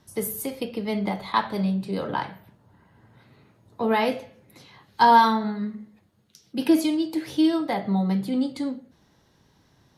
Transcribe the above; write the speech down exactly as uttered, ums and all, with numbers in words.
specific event that happened into your life. All right? Um, because you need to heal that moment. You need to